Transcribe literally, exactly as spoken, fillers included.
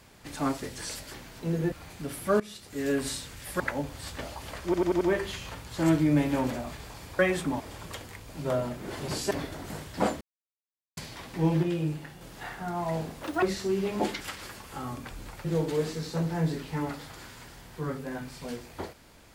topics. The first is stuff, which some of you may know about. Phrase model. The, the second will be how voice leading um, individual voices sometimes account for events like